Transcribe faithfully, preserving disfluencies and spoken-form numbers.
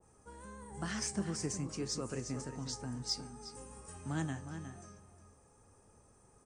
Basta você sentir sua presença constante. Mana.